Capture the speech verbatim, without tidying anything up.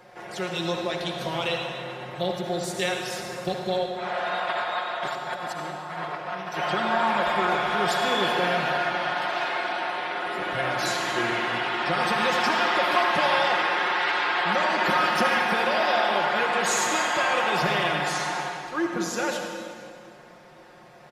Certainly looked like he caught it. Multiple steps. Football. It's a turnaround for a Steelers fan. The pass to Johnson just dropped the football. No contact at all. And it just slipped out of his hands. Three possessions.